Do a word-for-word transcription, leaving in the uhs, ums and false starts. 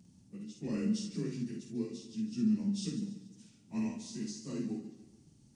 On display, and the situation gets worse as you zoom in on the signal. I like to see it stable